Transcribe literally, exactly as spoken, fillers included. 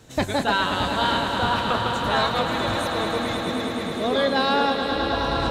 Sama-sama. Sorry lang.